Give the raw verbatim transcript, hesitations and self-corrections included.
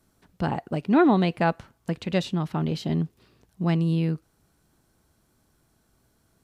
But like normal makeup, like traditional foundation, when you